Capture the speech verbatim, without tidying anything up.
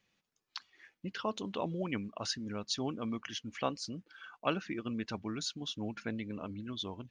Nitrate und Ammonium-Assimilation ermöglichen Pflanzen, alle für ihren Metabolismus notwendigen Aminosäuren